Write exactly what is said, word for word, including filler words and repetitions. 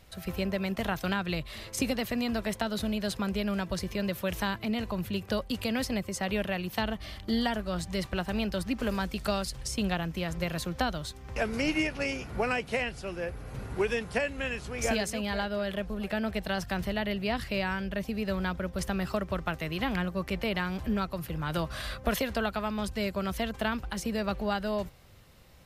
suficientemente razonable. Sigue defendiendo que Estados Unidos mantiene una posición de fuerza en el conflicto y que no es necesario realizar largos desplazamientos diplomáticos sin garantías de resultados. Sí, ha señalado el republicano que tras cancelar el viaje han recibido una propuesta mejor por parte de Irán, algo que Teherán no ha confirmado. Por cierto, lo acabamos de conocer, Trump ha sido evacuado